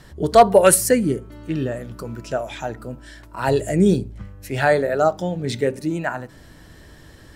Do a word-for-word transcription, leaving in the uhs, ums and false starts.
وطبعوا السيء إلا إنكم بتلاقوا حالكم علقانين في هاي العلاقة ومش قادرين على